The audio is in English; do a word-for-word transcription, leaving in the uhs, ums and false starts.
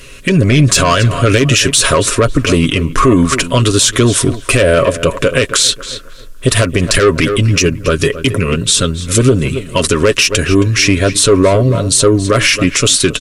In the meantime, her ladyship's health rapidly improved under the skillful care of Doctor X. It had been terribly injured by the ignorance and villainy of the wretch to whom she had so long and so rashly trusted.